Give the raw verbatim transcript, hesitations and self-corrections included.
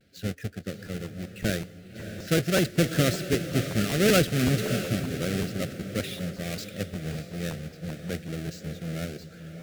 so cooker dot co dot U K. So today's podcast is a bit different. I realise when I interview people, they always love the questions I ask everyone at the end, and regular listeners will know this.